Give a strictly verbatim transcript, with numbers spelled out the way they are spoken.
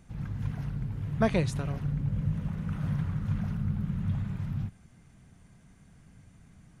Ma che è sta roba?